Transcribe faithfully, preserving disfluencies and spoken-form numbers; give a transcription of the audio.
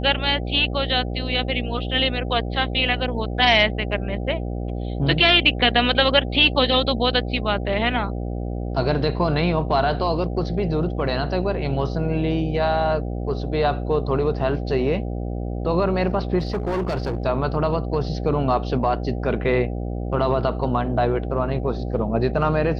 अगर मैं ठीक हो जाती हूँ या फिर इमोशनली मेरे को अच्छा फील अगर होता है ऐसे करने से, तो हम्म। क्या ही दिक्कत है? मतलब अगर ठीक हो जाओ तो बहुत अच्छी बात है है ना? अगर देखो नहीं हो पा रहा तो अगर कुछ भी जरूरत पड़े ना, तो एक बार इमोशनली या कुछ भी आपको थोड़ी बहुत हेल्प चाहिए, तो अगर मेरे पास फिर से कॉल कर सकता है। मैं थोड़ा बहुत कोशिश करूंगा आपसे बातचीत करके, थोड़ा बहुत आपको मन डाइवर्ट करवाने की कोशिश करूंगा जितना मेरे